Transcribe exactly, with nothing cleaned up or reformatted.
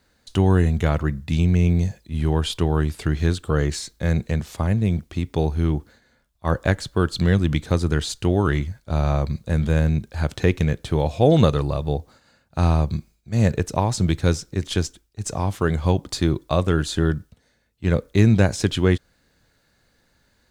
story and God redeeming your story through his grace, and, and finding people who are experts merely because of their story, um, and then have taken it to a whole nother level. Um, man, it's awesome because it's just, it's offering hope to others who are, you know, in that situation.